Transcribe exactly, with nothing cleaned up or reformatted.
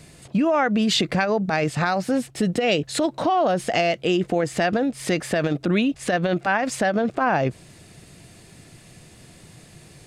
U R B Chicago buys houses today, so call us at eight four seven, six seven three, seven five seven five.